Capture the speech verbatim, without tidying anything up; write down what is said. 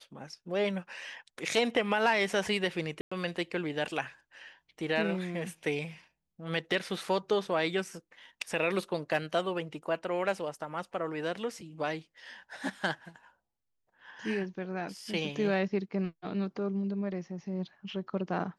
Más. Bueno, gente mala es así, definitivamente hay que olvidarla. Tirar, Sí, este, meter sus fotos o a ellos cerrarlos con cantado veinticuatro horas o hasta más para olvidarlos y bye. sí, es verdad. Eso te iba a Sí, decir que no, no todo el mundo merece ser recordado.